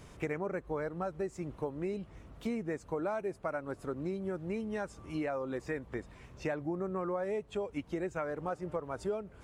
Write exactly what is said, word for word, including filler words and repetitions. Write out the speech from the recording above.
Queremos recoger más de cinco mil kits escolares para nuestros niños, niñas y adolescentes. Si alguno no lo ha hecho y quiere saber más información,